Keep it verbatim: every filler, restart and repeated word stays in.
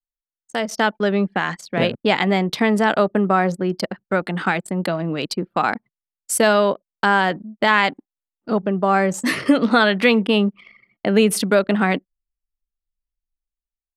So I stopped living fast, Yeah. right? Yeah, and then turns out open bars lead to broken hearts and going way too far. So, uh, that open bars, a lot of drinking, it leads to broken hearts.